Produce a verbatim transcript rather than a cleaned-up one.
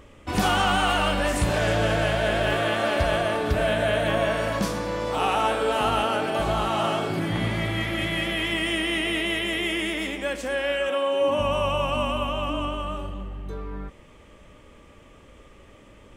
cielo